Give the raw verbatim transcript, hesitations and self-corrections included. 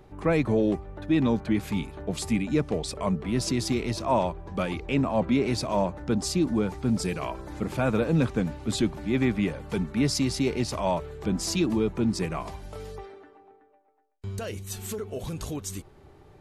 Craig Hall twee nul twee vier of stuur die e-pos aan b c c s a by n a b s a punt co punt z a. Vir verdere inligting besoek w w w punt b c c s a punt co punt z a. Tyd vir oggendgodsdienst.